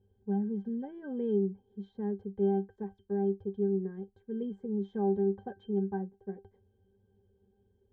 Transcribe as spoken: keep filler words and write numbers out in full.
"Where is Leoline?" he shouted the exasperated young knight, releasing his shoulder and clutching him by the throat.